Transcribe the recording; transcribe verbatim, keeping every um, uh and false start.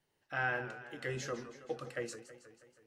and it goes from uppercase